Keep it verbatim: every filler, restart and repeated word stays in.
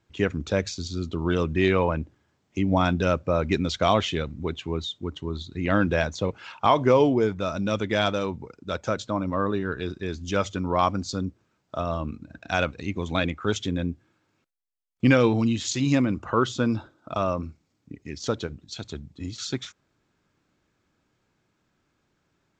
kid from Texas is the real deal. And he wound up uh, getting the scholarship, which was which was he earned that. So I'll go with uh, another guy, though. I touched on him earlier, is, is Justin Robinson um, out of Eagles Landing Christian. And, you know, when you see him in person, um, it's such a such a he's six.